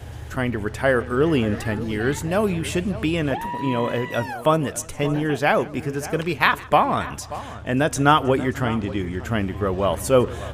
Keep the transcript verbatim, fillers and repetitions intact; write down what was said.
trying to retire early in ten years. No, you shouldn't be in a you know a, a fund that's ten years out, because it's going to be half bonds, and that's not what you're trying to do. You're trying to grow wealth. So